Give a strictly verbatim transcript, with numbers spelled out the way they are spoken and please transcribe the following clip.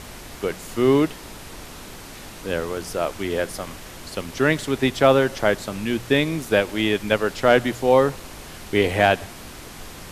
good food. There was uh, we had some some drinks with each other, tried some new things that we had never tried before. We had